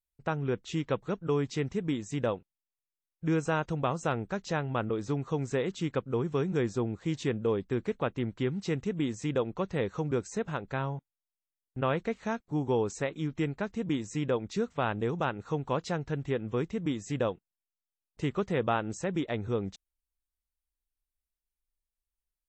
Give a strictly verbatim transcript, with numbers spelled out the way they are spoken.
tăng lượt truy cập gấp đôi trên thiết bị di động. Đưa ra thông báo rằng các trang mà nội dung không dễ truy cập đối với người dùng khi chuyển đổi từ kết quả tìm kiếm trên thiết bị di động có thể không được xếp hạng cao. Nói cách khác, Google sẽ ưu tiên các thiết bị di động trước và nếu bạn không có trang thân thiện với thiết bị di động, thì có thể bạn sẽ bị ảnh hưởng.